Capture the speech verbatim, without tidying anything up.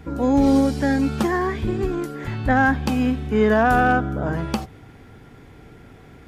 Umutan kahit nahihirapan.